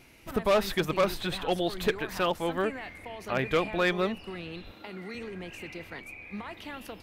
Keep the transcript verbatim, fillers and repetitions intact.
The bus, because the bus just almost tipped itself over. I don't blame them. Green and really makes a difference. My council